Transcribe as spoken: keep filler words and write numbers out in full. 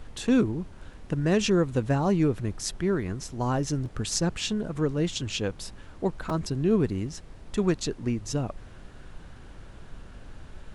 Two, the measure of the value of an experience lies in the perception of relationships or continuities to which it leads up.